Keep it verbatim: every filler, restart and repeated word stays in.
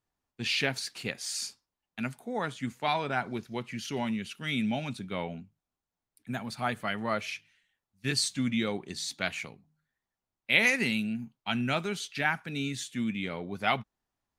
The Chef's Kiss. And of course, you follow that with what you saw on your screen moments ago, and that was Hi-Fi Rush. This studio is special. Adding another Japanese studio without